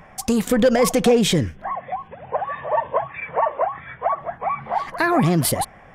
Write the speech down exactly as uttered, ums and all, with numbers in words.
Ready for domestication. Our ancestors